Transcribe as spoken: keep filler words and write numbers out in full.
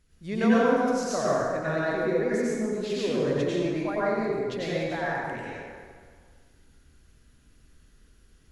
You know when to start, and I feel reasonably sure that you will be quite able to change back again.